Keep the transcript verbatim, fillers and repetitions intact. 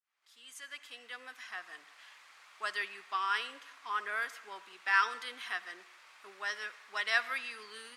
Keys of the kingdom of heaven. Whether you bind on earth will be bound in heaven, and whether, whatever you loose